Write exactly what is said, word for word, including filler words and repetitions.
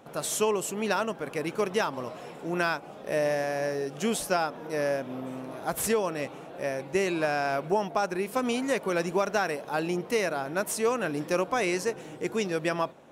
Solo su Milano, perché ricordiamolo, una eh, giusta eh, azione eh, del buon padre di famiglia è quella di guardare all'intera nazione, all'intero paese, e quindi dobbiamo